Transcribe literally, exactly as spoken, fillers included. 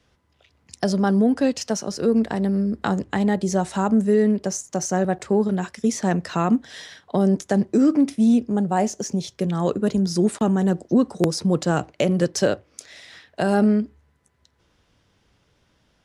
Also man munkelt, dass aus irgendeinem einer dieser Farbenvillen, dass das Salvatore nach Griesheim kam und dann irgendwie, man weiß es nicht genau, über dem Sofa meiner Urgroßmutter endete. Ähm,